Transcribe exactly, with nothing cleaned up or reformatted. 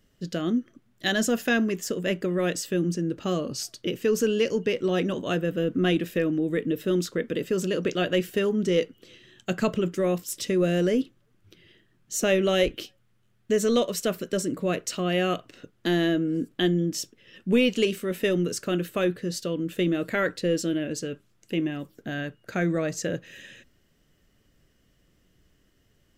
done. And as I've found with sort of Edgar Wright's films in the past, it feels a little bit like, not that I've ever made a film or written a film script, but it feels a little bit like they filmed it a couple of drafts too early. So like there's a lot of stuff that doesn't quite tie up. Um, and weirdly, for a film that's kind of focused on female characters, I know as a female uh, co-writer,